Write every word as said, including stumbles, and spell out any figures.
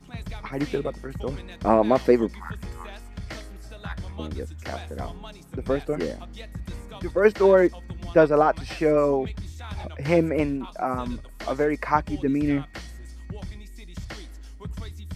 How do you feel about the first door? Uh, my favorite part when you just cast it out. The first door? Yeah. The first door does a lot to show him in um, a very cocky demeanor.